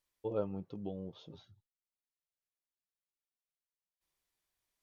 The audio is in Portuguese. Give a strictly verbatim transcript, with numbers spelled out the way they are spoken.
Pô, é muito bom. se você-